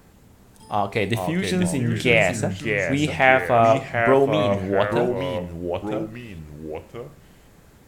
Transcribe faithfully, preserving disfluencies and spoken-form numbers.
Okay, diffusions okay, in gas. In gas. We have, uh, we have bromine, uh, water. Bromine, water. Bromine, water.